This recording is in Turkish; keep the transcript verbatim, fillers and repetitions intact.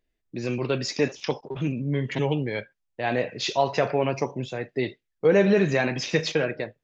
Bizim burada bisiklet çok mümkün olmuyor. Yani ş- altyapı ona çok müsait değil. Ölebiliriz yani bisiklet sürerken.